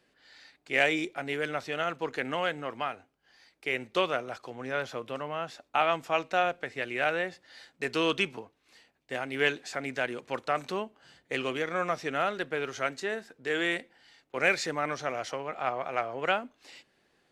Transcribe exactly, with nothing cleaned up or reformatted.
que hay a nivel nacional, porque no es normal que en todas las comunidades autónomas hagan falta especialidades de todo tipo de, a nivel sanitario. Por tanto, el Gobierno nacional de Pedro Sánchez debe ponerse manos a, las obra, a, a la obra